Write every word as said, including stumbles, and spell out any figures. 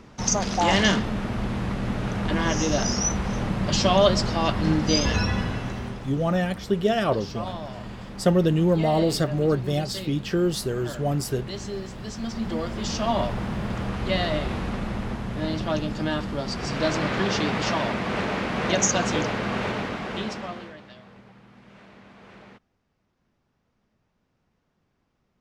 It's like that. Yeah, I know. I know how to do that. A shawl is caught in the dam. You want to actually get out of one. Some of the newer yeah, models have more advanced features. There's her. ones that... This is this must be Dorothy's shawl. Yay. And then he's probably going to come after us because he doesn't appreciate the shawl. Yep, that's it. He's probably right there.